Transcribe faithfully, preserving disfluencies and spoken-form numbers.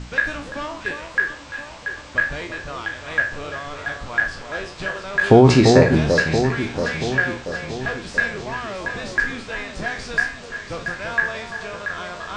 They could have phoned it, but they did not, and they have put on a classic. Ladies and gentlemen, forty seconds. This is the Tuesday in Texas. So for now, ladies and gentlemen, I am